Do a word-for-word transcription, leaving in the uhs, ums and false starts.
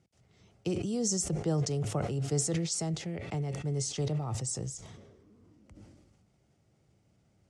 It uses the building for a visitor center and administrative offices.